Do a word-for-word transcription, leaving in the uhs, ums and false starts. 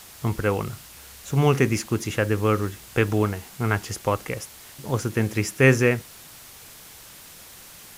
împreună. Sunt multe discuții și adevăruri pe bune în acest podcast. O să te întristeze